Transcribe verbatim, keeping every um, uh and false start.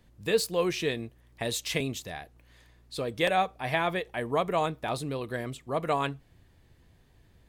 This lotion has changed that. So I get up, I have it, I rub it on, one thousand milligrams, rub it on.